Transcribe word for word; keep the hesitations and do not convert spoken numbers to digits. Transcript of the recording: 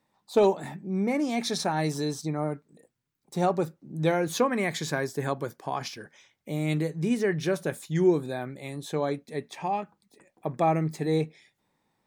So many exercises, you know, to help with, there are so many exercises to help with posture. And these are just a few of them. And so I, I talked about them today.